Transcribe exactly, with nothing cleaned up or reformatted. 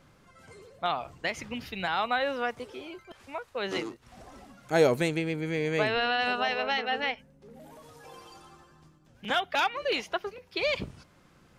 Ó, dez segundos final, nós vai ter que fazer uma coisa aí. Aí, ó, vem, vem, vem, vem, vem. Vai, vai, vai, vai, vai, vai, vai, vai. Não, calma, Luiz, você tá fazendo o quê?